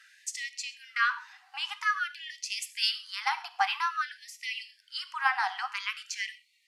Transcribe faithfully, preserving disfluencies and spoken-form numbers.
Start చేయకుండా మిగతా వాటిల్లో చేస్తే ఎలాంటి పరిణామాలు వస్తాయో ఈ పురాణాల్లో వెల్లడించారు.